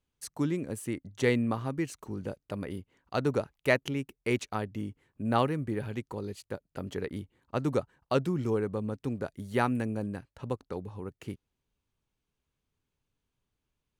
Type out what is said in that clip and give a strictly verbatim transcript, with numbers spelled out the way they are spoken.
Schooling ꯑꯁꯤ ꯖꯩꯟ ꯃꯍꯥꯚꯤꯔ ꯁ꯭ꯀꯨꯜꯗ ꯇꯝꯃꯛꯏ ꯑꯗꯨꯒ ꯀꯦꯊꯂꯤꯛ ꯑꯩꯆ ꯑꯥꯔ ꯗꯤ ꯅꯥꯎꯔꯦꯝ ꯕꯤꯔꯍꯔꯤ ꯀꯣꯂꯦꯖꯇ ꯇꯝꯖꯔꯛꯏ ꯑꯗꯨꯒ ꯑꯗꯨ ꯂꯣꯏꯔꯕ ꯃꯇꯨꯡꯗ ꯌꯥꯝꯅ ꯉꯟꯅ ꯊꯕꯛ ꯇꯧꯕ ꯍꯧꯔꯛꯈꯤ꯫